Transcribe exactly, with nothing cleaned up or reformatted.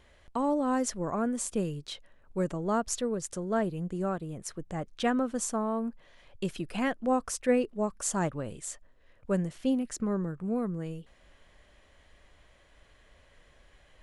All eyes were on the stage, where the lobster was delighting the audience with that gem of a song, "If you can't walk straight, walk sideways," when the phoenix murmured warmly,